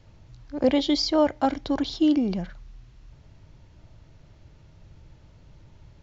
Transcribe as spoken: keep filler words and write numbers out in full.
режиссер артур хиллер